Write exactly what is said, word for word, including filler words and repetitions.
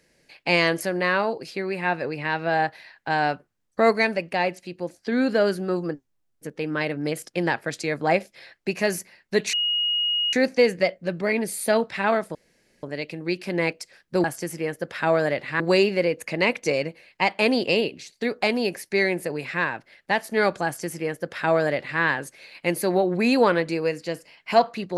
And so now here we have it. We have a, a program that guides people through those movements that they might have missed in that first year of life, because the tr- truth is that the brain is so powerful that it can reconnect the plasticity and the power that it has, the way that it's connected at any age through any experience that we have. That's neuroplasticity and the power that it has. And so what we want to do is just help people